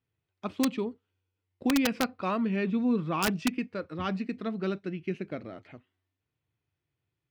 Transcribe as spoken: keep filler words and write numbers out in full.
अब सोचो कोई ऐसा काम है जो वो राज्य की तर, राज्य की तरफ गलत तरीके से कर रहा था,